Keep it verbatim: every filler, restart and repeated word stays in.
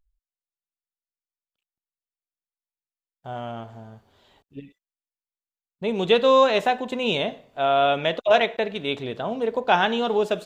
हाँ हाँ। ले- नहीं, मुझे तो ऐसा कुछ नहीं है। अ, मैं तो हर एक्टर की देख लेता हूँ, मेरे को कहानी और वो सब